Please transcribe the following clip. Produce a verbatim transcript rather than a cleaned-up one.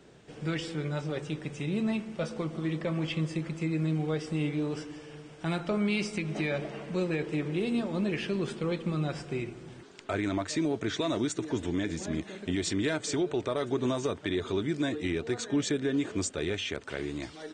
Дочь свою назвать Екатериной, поскольку великомученица Екатерина ему во сне явилась. А на том месте, где было это явление, он решил устроить монастырь. Арина Максимова пришла на выставку с двумя детьми. Ее семья всего полтора года назад переехала в Видное, и эта экскурсия для них настоящее откровение.